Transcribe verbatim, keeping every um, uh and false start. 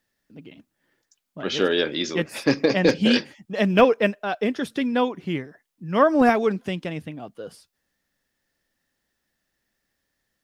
in the game. Like, for sure, yeah, easily. and he and note an uh, interesting note here. Normally, I wouldn't think anything of this.